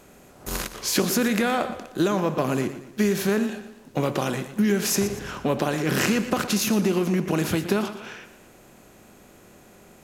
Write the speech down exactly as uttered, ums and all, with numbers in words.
Sur ce les gars, là on va parler P F L, on va parler U F C, on va parler répartition des revenus pour les fighters.